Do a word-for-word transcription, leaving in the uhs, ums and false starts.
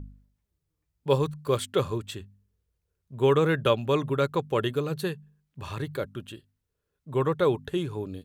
ବହୁତ କଷ୍ଟ ହଉଚି । ଗୋଡ଼ରେ ଡମ୍ବଲ୍‌ଗୁଡ଼ାକ ପଡ଼ିଗଲା ଯେ ଭାରି କାଟୁଚି, ଗୋଡ଼ଟା ଉଠେଇ ହଉନି ।